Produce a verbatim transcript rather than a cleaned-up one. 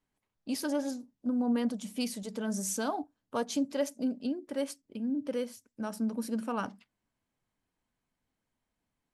Isso, às vezes, num momento difícil de transição, pode te entre... entre... entre... Nossa, não tô conseguindo falar.